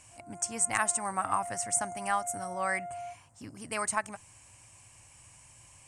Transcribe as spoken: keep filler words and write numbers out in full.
Matthias and Ashton were in my office for something else, and the Lord, he, he they were talking about